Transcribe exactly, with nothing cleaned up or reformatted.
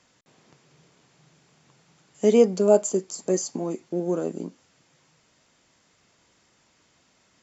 ред двадцать восьмой уровень